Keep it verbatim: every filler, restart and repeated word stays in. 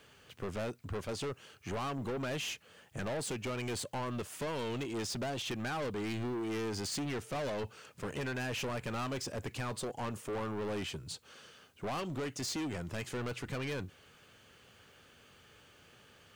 It's Prof- Professor João Gomes. And also joining us on the phone is Sebastian Mallaby, who is a senior fellow for international economics at the Council on Foreign Relations. João, great to see you again. Thanks very much for coming in.